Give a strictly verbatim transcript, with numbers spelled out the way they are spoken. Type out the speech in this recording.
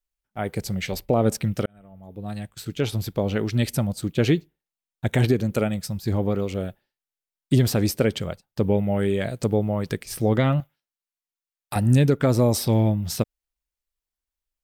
aj keď som išiel s plaveckým trénerom alebo na nejakú súťaž, som si povedal, že už nechcem moc súťažiť a každý jeden tréning som si hovoril, že idem sa vystrečovať. To bol môj, to bol môj taký slogan a nedokázal som sa